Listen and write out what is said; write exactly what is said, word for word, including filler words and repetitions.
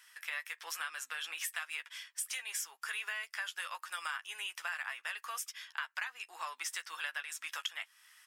také, aké poznáme z bežných stavieb. Steny sú krivé, každé okno má iný tvar aj veľkosť a pravý uhol by ste tu hľadali zbytočne.